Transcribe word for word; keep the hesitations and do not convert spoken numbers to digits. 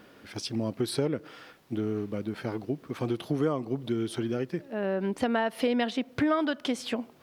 facilement un peu seul, de, bah, de faire groupe, enfin de trouver un groupe de solidarité. Euh, ça m'a fait émerger plein d'autres questions.